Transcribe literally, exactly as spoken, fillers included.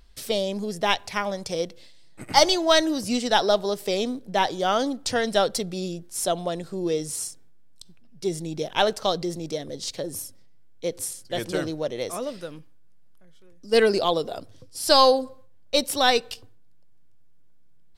fame, who's that talented, anyone who's usually that level of fame, that young, turns out to be someone who is Disney. Da- I like to call it Disney damage because it's that's literally what it is. All of them, actually. Literally all of them. So it's like